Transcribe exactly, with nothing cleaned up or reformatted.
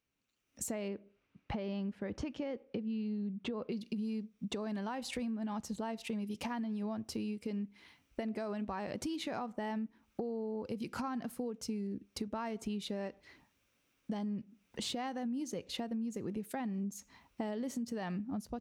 say, paying for a ticket. If you jo- if you join a live stream, an artist live stream, if you can and you want to, you can then go and buy a t-shirt of them. Or if you can't afford to to buy a t-shirt, then share their music, share the music with your friends, uh, listen to them on Spotify.